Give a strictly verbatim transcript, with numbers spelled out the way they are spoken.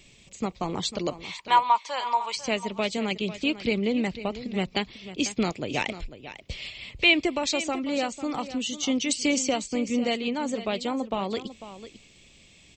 planlaşdırılıb. Məlumatı Novosti Azərbaycan Agentliyi Kremlin mətbuat xidmətinə istinadla yayıb. B M T Baş Assambleyasının altmış üçüncü sessiyasının gündəliyini Azərbaycanla bağlı